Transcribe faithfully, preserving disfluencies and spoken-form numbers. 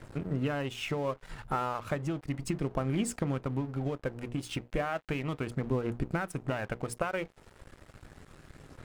я еще а, ходил к репетитору по английскому, это был год так две тысячи пятый, ну, то есть мне было лет пятнадцать, да, я такой старый.